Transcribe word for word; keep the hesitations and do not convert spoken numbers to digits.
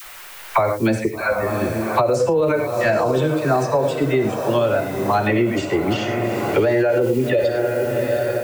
farklı meslekler denedi. Parası olarak yani amacım finansal bir şey değilmiş. Bunu öğrendim. Manevi bir şeymiş. Ve ben ileride bunu gerçekten